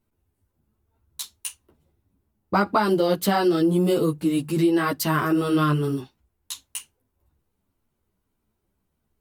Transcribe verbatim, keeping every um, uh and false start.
Kpakpando ọcha nọ n'ime okirikiri na-acha anụnụ anụnụ.